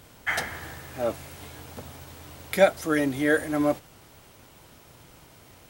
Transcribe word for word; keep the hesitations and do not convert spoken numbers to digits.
a cut for in here, and I'm going to